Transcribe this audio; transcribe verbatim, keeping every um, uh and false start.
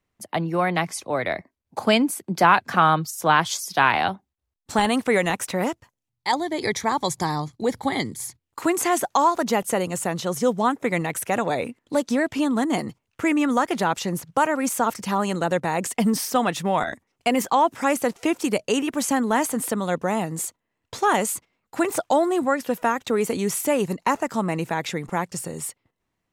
on your next order. Quince.com slash style. Planning for your next trip? Elevate your travel style with Quince. Quince has all the jet-setting essentials you'll want for your next getaway, like European linen, premium luggage options, buttery soft Italian leather bags, and so much more. And is all priced at fifty to eighty percent less than similar brands. Plus, Quince only works with factories that use safe and ethical manufacturing practices.